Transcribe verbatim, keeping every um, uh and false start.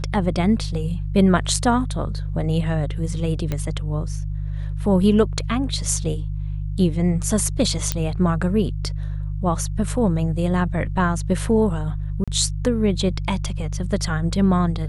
evidently been much startled when he heard who his lady visitor was, for he looked anxiously, even suspiciously at Marguerite, whilst performing the elaborate bows before her which the rigid etiquette of the time demanded.